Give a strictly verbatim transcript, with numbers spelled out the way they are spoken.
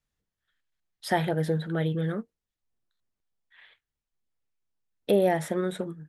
¿Sabes lo que es un submarino, no? Eh, hacerme un zoom.